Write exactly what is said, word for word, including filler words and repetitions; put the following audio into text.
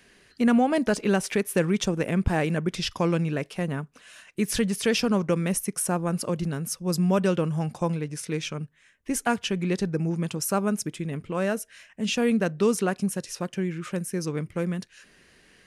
In a moment that illustrates the reach of the empire in a British colony like Kenya, its registration of domestic servants ordinance was modelled on Hong Kong legislation. This act regulated the movement of servants between employers, ensuring that those lacking satisfactory references of employment